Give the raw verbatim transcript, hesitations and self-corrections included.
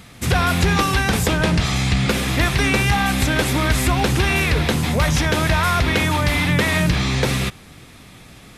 Stop to listen. If the answers were so clear, why should I be waiting?